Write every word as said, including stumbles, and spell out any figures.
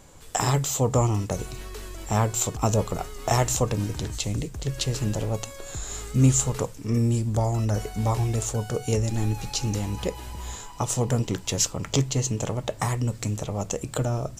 Add photo అని ఉంటుంది, add photo అదొకడ add photo మీద క్లిక్ చేయండి. క్లిక్ చేసిన తర్వాత మీ ఫోటో మీకు బాగుండదు బాగుండే ఫోటో ఏదైనా అనిపించింది అంటే ఆ ఫోటోని క్లిక్ చేసుకోండి. క్లిక్ చేసిన తర్వాత యాడ్ నొక్కిన తర్వాత ఇక్కడ